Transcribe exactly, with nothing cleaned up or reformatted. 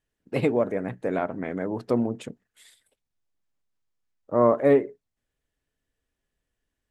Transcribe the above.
de Guardián Estelar, me, me gustó mucho. Oh, eh,